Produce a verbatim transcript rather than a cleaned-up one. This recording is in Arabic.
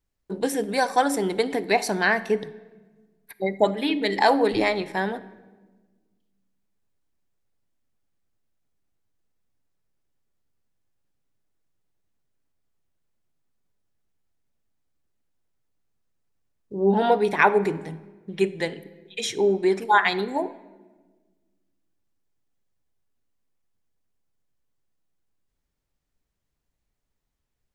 تتبسط بيها خالص ان بنتك بيحصل معاها كده. طب ليه من الاول يعني، فاهمه؟ وهما بيتعبوا جدا جدا، يشقوا وبيطلع عينيهم.